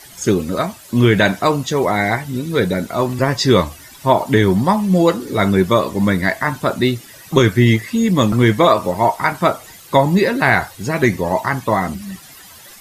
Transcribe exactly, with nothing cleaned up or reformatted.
sử nữa. Người đàn ông châu Á, những người đàn ông ra trường, họ đều mong muốn là người vợ của mình hãy an phận đi. Bởi vì khi mà người vợ của họ an phận, có nghĩa là gia đình của họ an toàn.